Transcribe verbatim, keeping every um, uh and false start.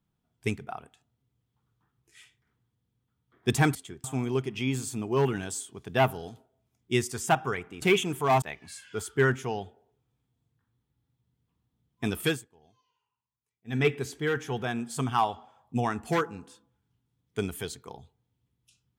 Think about it. The temptation when we look at Jesus in the wilderness with the devil is to separate these. The temptation for us things, the spiritual and the physical, and to make the spiritual then somehow more important than the physical.